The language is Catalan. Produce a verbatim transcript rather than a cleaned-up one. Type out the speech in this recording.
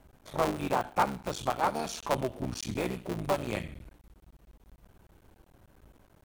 reunirà tantes vegades com ho consideri convenient.